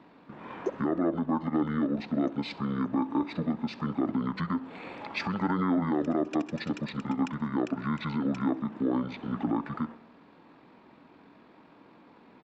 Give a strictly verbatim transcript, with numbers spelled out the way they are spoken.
यहाँ पर आपने बैट लगानी है और उसके बाद आपने स्पिन एक्स्ट्रो करके स्पिन कर देंगे, ठीक है। स्पिन करेंगे और यहाँ पर आपका कुछ ना कुछ निकलेगा, ठीक है। यहाँ पर ये चीज़ें और ये आपके कॉइन्स निकला है, ठीक है।